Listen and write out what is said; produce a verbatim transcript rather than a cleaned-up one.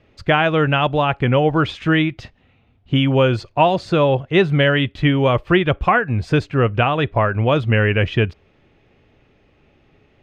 Schuyler Knobloch and Overstreet. He was also, is married to uh, Frida Parton, sister of Dolly Parton, was married, I should say.